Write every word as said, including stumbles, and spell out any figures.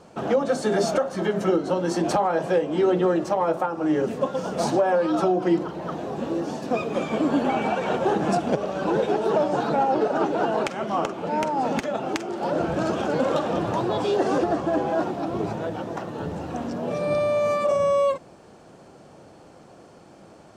You're just a destructive influence on this entire thing, you and your entire family of swearing tall people.